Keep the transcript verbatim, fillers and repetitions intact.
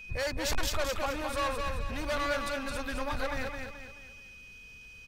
এই বিশেষ করে পানীয় জল নিবারণের জন্য যদি নোয়াখালীর